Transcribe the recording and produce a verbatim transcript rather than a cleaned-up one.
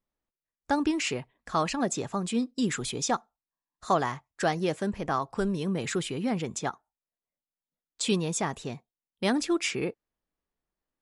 当兵时考上了解放军艺术学校，后来转业分配到昆明美术学院任教。去年夏天，梁秋池